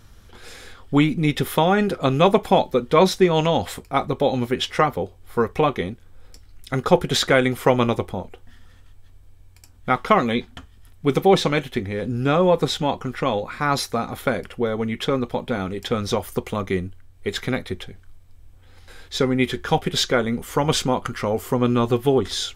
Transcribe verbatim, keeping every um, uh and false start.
We need to find another pot that does the on-off at the bottom of its travel for a plug-in and copy the scaling from another pot. Now currently, with the voice I'm editing here, no other smart control has that effect where when you turn the pot down it turns off the plug-in it's connected to. So we need to copy the scaling from a smart control from another voice.